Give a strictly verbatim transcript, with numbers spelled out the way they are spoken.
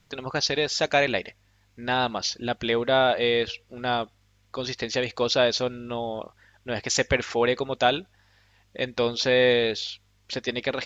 tenemos que hacer es sacar el aire. Nada más. La pleura es una consistencia viscosa, eso no, no es que se perfore como tal. Entonces se tiene que